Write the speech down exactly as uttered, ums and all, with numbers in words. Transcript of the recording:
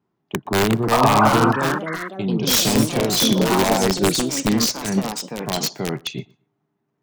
The greater power in the center symbolizes peace and prosperity.